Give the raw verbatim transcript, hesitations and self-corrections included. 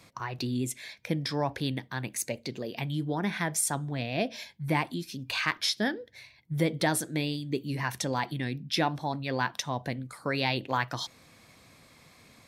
Ideas can drop in unexpectedly, and you want to have somewhere that you can catch them. That doesn't mean that you have to, like, you know, jump on your laptop and create like a